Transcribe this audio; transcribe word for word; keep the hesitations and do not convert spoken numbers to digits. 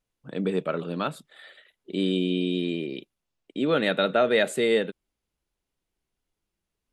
en vez de para los demás. Y, y bueno, y a tratar de hacer